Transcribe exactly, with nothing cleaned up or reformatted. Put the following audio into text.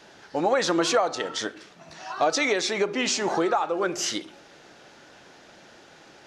我们为什么需要节制？啊，这个也是一个必须回答的问题。